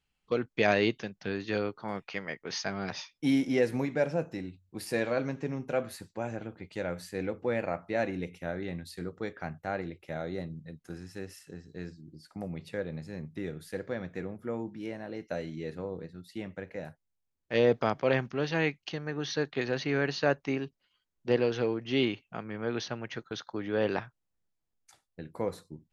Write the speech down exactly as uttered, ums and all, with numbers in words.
golpeadito, entonces yo como que me gusta más. Y, y es muy versátil. Usted realmente en un trap usted puede hacer lo que quiera. Usted lo puede rapear y le queda bien. Usted lo puede cantar y le queda bien. Entonces es, es, es, es como muy chévere en ese sentido. Usted le puede meter un flow bien aleta y eso, eso siempre queda. Epa, por ejemplo, ¿sabe quién me gusta que es así versátil de los O G? A mí me gusta mucho Cosculluela. El Coscu.